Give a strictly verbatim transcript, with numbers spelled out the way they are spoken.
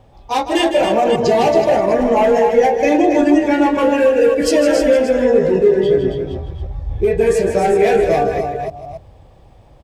अपने भरावां नूं जात भरावां नूं नाल लै गया तैनूं मुझे भी कहना पड़ रहा पिछले रस्ते जिंदे ये दे सरकार गैर का